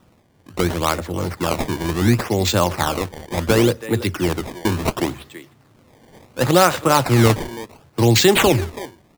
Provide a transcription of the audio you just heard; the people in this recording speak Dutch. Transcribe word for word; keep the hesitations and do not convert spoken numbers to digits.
Deze waardevolle informatie willen we niet voor onszelf houden, maar delen met de creative industry. En vandaag praten we met Ron Simpson.